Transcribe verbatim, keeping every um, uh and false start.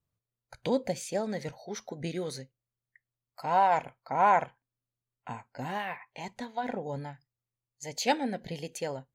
Кто-то сел на верхушку березы. Кар, кар. Ага, это ворона. Зачем она прилетела?